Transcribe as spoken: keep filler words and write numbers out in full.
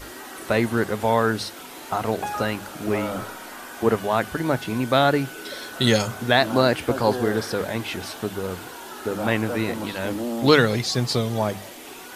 favorite of ours, I don't think we would have liked pretty much anybody. Yeah. That much because we're just so anxious for the the main event, you know. Literally, since I'm like